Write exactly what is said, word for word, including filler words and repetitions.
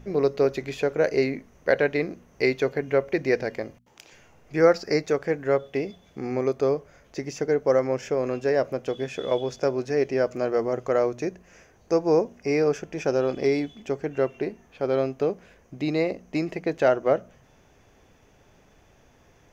মূলত চিকিৎসকরা এই প্যাটাডিন এই চোখের ড্রপটি দিয়ে থাকেন। ভিউয়ার্স, এই চোখের ড্রপটি মূলত চিকিৎসকের পরামর্শ অনুযায়ী আপনার চোখের অবস্থা বুঝে এটি আপনার ব্যবহার করা উচিত। তবুও এই ওষুধটি সাধারণ এই চোখের ড্রপটি সাধারণত দিনে তিন থেকে চারবার